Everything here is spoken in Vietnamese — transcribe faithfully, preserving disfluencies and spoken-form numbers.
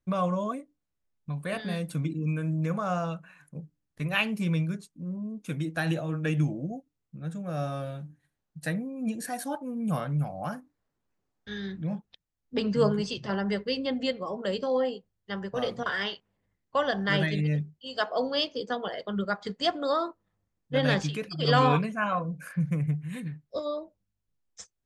màu thôi, màu vét Ừ. này chuẩn bị. Nếu mà tiếng Anh thì mình cứ ch- chuẩn bị tài liệu đầy đủ, nói chung là tránh những sai sót nhỏ nhỏ ấy, Ừ. đúng không? Bình thường thì chị toàn làm việc với nhân viên của ông đấy thôi, làm việc qua điện Vâng. thoại. Có lần Đợt này thì mình này đi gặp ông ấy thì xong rồi lại còn được gặp trực tiếp nữa, đợt nên là này ký chị kết cứ hợp bị đồng lớn lo. hay sao? Ừ,